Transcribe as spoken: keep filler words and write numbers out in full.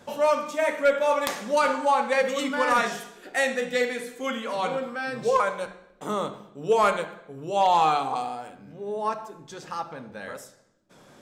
From Czech Republic, one one. They have equalized. And the game is fully on. One. One. One. What just happened there? Press.